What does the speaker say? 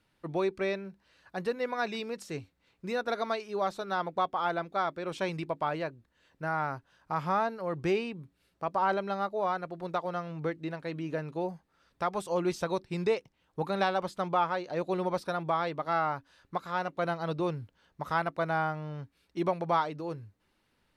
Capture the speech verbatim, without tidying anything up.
or boyfriend, andyan na yung mga limits eh. Hindi na talaga maiiwasan na magpapaalam ka pero siya hindi papayag. Na, ahan or babe, papaalam lang ako ha, napupunta ko ng birthday ng kaibigan ko. Tapos always sagot, hindi. Huwag kang lalabas ng bahay. Ayoko lumabas ka ng bahay. Baka makahanap ka ng ano doon. Makahanap ka ng ibang babae doon.